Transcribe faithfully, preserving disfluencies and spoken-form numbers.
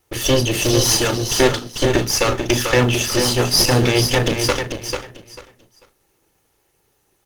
fils du physicien Piotr Piepetsa et frère du physicien Sergueï Kapitsa.